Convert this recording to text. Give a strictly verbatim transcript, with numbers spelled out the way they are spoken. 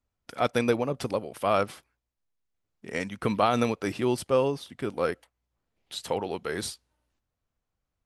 I think they went up to level five. And you combine them with the heal spells, you could like just total a base.